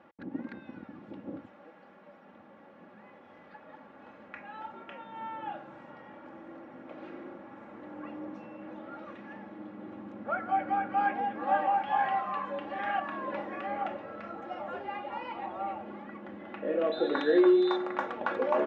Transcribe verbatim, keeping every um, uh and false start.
And off to the Rays.